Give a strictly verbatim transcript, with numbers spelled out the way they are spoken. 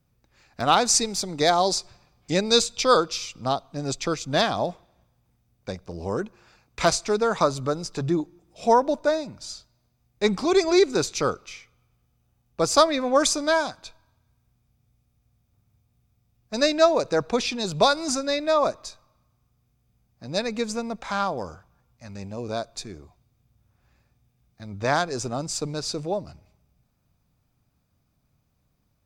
And I've seen some gals in this church, not in this church now, thank the Lord, pester their husbands to do horrible things, including leave this church. But some even worse than that. And they know it. They're pushing his buttons and they know it. And then it gives them the power, and they know that too. And that is an unsubmissive woman.